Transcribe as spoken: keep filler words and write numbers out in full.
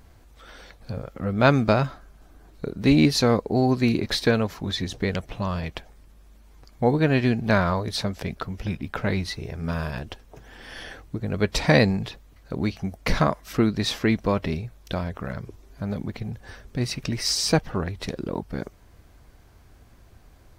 Uh, remember that these are all the external forces being applied. What we're going to do now is something completely crazy and mad. We're going to pretend that we can cut through this free body diagram and that we can basically separate it a little bit.